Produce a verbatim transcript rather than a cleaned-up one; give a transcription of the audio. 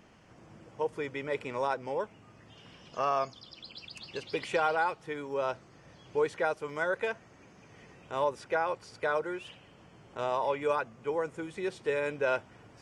hopefully be making a lot more. Uh, just big shout out to uh, Boy Scouts of America, all the scouts, scouters, uh, all you outdoor enthusiasts, and uh,